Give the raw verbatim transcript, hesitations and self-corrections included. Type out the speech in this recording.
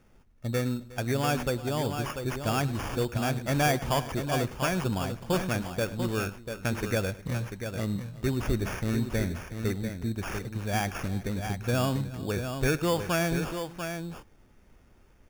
And then I realized, like, yo, this, this guy, he's still connected. And then I talked to other friends of mine, close friends, that we were friends together. And they would say the same thing. They would do the exact same thing to them with their girlfriends.